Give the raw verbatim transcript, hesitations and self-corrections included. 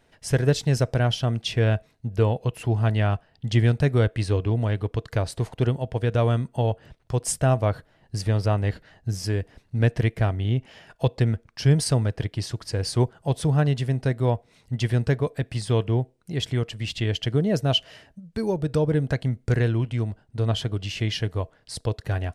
Serdecznie zapraszam Cię do odsłuchania dziewiątego epizodu mojego podcastu, w którym opowiadałem o podstawach związanych z metrykami, o tym, czym są metryki sukcesu. Odsłuchanie dziewiątego, dziewiątego epizodu, jeśli oczywiście jeszcze go nie znasz, byłoby dobrym takim preludium do naszego dzisiejszego spotkania.